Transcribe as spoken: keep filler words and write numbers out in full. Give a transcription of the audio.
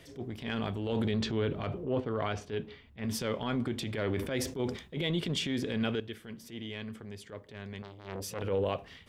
Facebook account, I've logged into it, I've authorized it, and so I'm good to go with Facebook. Again, you can choose another different C D N from this drop-down menu and set it all up.